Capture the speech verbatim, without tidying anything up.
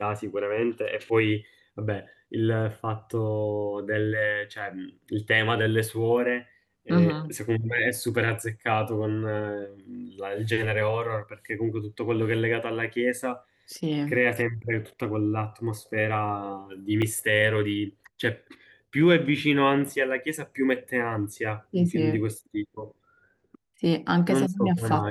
sicuramente e poi vabbè il fatto delle ceh, mhmm, il tema delle suore, ehm, Mh-mh. secondo me è super azzeccato con, mhmm, la il genere horror, perché comunque tutto quello che è legato alla chiesa Sì. crea sempre tutta quell'atmosfera di mistero, di ceh più è vicino anzi alla chiesa, più mette ansia Sì, un film di sì. questo tipo. Sì, anche Non se non so mi ha come fa mai.